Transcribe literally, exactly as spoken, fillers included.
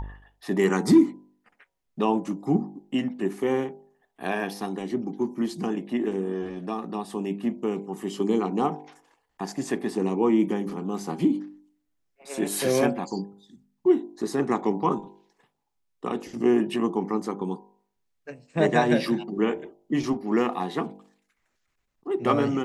c'est des radis. Donc, du coup, il préfère euh, s'engager beaucoup plus dans, euh, dans, dans son équipe professionnelle en Naples parce qu'il sait que c'est là-bas où il gagne vraiment sa vie. C'est simple à comprendre. Oui, c'est simple à comprendre. Toi, tu veux, tu veux comprendre ça comment? Les gars, ils jouent pour leur, ils jouent pour leur agent. Oui, toi-même.